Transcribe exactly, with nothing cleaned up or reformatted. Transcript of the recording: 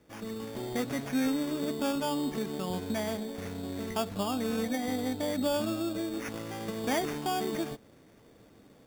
There's a trip along to Saltness, a folly there they boast. There's fun to